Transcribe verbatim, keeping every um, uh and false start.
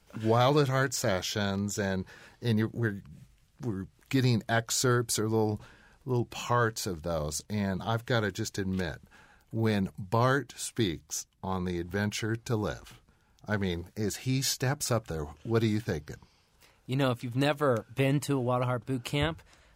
Wild at Heart sessions, and and you're, we're we're getting excerpts or little little parts of those. And I've got to just admit, when Bart speaks on The Adventure to Live, I mean, as he steps up there, what are you thinking? You know, if you've never been to a Wild at Heart boot camp,